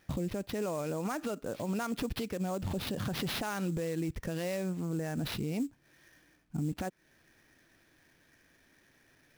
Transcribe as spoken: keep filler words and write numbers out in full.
החולשות שלו. לעומת זאת, אמנם צ'ופצ'יק מאוד חששן בלהתקרב לאנשים, מצד